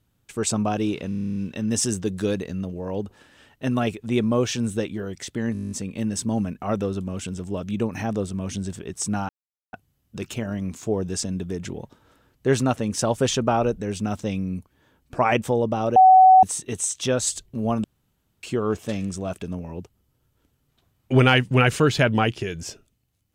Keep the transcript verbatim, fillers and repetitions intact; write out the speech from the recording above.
for somebody, and and this is the good in the world. And like the emotions that you're experiencing in this moment are those emotions of love. You don't have those emotions if it's not the caring for this individual. There's nothing selfish about it. There's nothing prideful about it. It's it's just one of the pure things left in the world. When I when I first had my kids,